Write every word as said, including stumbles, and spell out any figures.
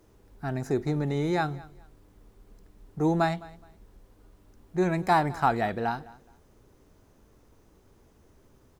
อ่านหนังสือพิมพ์วันนี้ยังรู้ไหมเรื่องนั้นกลายเป็นข่าวใหญ่ไปแล้ว